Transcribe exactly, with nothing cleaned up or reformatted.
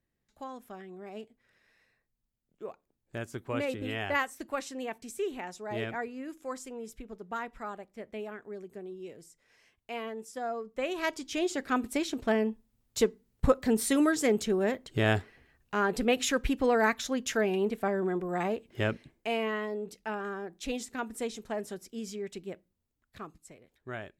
qualifying, right? That's the question, Maybe yeah. That's the question the F T C has, right? Yep. Are you forcing these people to buy product that they aren't really going to use? And so they had to change their compensation plan to put consumers into it. Yeah. Uh, to make sure people are actually trained, if I remember right. Yep. And uh, change the compensation plan so it's easier to get compensated. Right.